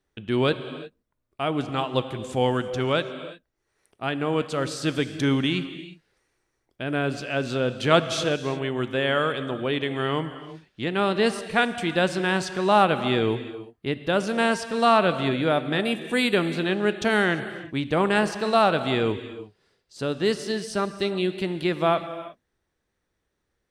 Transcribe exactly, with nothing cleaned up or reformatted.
do it. I was not looking forward to it. I know it's our civic duty. And as, as a judge said when we were there in the waiting room, you know, this country doesn't ask a lot of you. It doesn't ask a lot of you. You have many freedoms, and in return, we don't ask a lot of you. So this is something you can give up